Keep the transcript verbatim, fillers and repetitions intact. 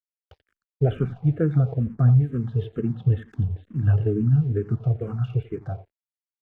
La sospita és la companya dels esperits mesquins i la ruïna de tota bona societat.